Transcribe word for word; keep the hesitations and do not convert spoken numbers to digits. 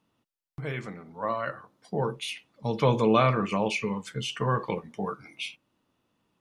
Haven and Rye are ports, although the latter is also of historical importance.